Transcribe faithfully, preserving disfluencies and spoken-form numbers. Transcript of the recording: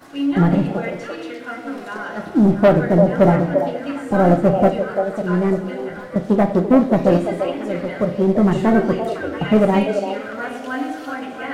Mejor doctora, para los expertos determinan que siga su curso, pero el dos por ciento marcado por la federal